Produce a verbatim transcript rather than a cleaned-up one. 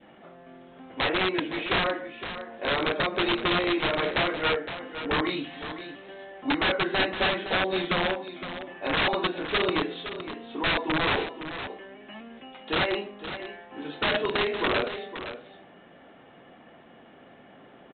My name is Richard, and I'm accompanied today by my partner, Maurice. We represent French Only Zone and all of its affiliates throughout the world. Today is a special day for us.